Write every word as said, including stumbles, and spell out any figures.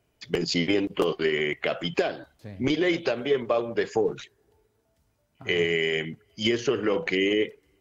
vencimientos de capital. Sí. Milei también va a un default. Eh, y eso es lo que